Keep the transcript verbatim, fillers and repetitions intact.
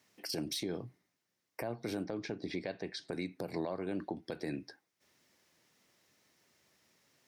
Exempció: cal presentar un certificat expedit per l'òrgan competent.